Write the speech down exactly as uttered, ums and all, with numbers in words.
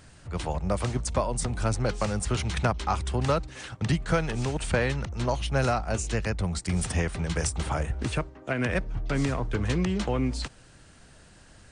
geworden. Davon gibt es bei uns im Kreis Mettmann inzwischen knapp achthundert und die können in Notfällen noch schneller als der Rettungsdienst helfen im besten Fall. Ich habe eine App bei mir auf dem Handy und